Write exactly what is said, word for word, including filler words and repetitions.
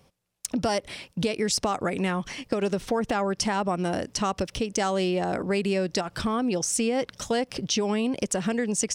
But get your spot right now. Go to the fourth hour tab on the top of kate daly radio dot com. You'll see it. Click, join. It's one hundred sixty